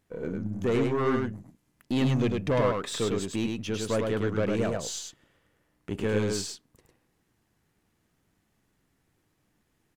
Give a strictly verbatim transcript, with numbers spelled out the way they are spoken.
uh, they were in the dark, so to speak, just like everybody else. Because